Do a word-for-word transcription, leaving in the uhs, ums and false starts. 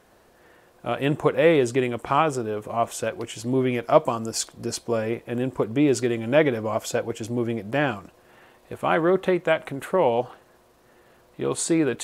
Uh, input A is getting a positive offset, which is moving it up on this display, and input B is getting a negative offset, which is moving it down. If I rotate that control, you'll see the